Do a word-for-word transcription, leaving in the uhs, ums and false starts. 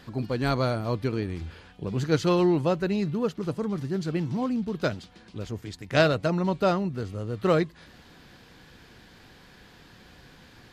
acompanyava el Tirriri. La música soul va tenir dues plataformes de llançament molt importants. La sofisticada Tamla Motown, des de Detroit,